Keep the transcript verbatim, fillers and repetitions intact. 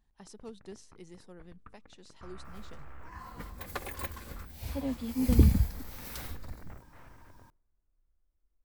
I suppose this is a sort of infectious hallucination. 체력이 힘드니